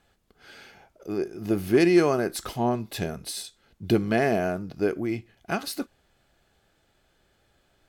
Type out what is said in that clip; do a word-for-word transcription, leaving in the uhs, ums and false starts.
The video and its contents demand that we ask the